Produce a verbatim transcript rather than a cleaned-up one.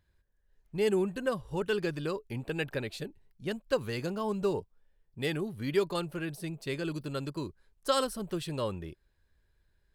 నేను ఉంటున్న హోటల్ గదిలో ఇంటర్నెట్ కనెక్షన్ ఎంత వేగంగా ఉందో, నేను వీడియో కాన్ఫరెన్సింగ్ చేయగలుగుతున్నందుకు చాలా సంతోషంగా ఉంది.